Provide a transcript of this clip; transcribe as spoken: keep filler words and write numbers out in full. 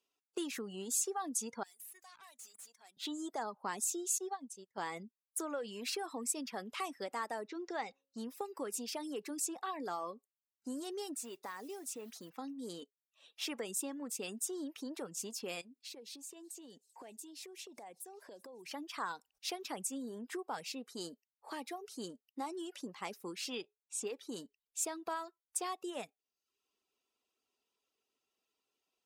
隶属于希望集团四大二级集团之一的华西希望集团，坐落于射洪县城太和大道中段迎丰国际商业中心二楼，营业面积达六千平方米，是本县目前经营品种齐全、设施先进、环境舒适的综合购物商场。商场经营珠宝饰品、化妆品、男女品牌服饰、鞋品、箱包、家电。